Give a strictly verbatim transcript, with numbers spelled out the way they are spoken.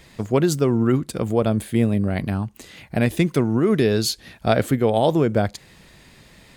of what is the root of what I'm feeling right now. And I think the root is, uh, if we go all the way back to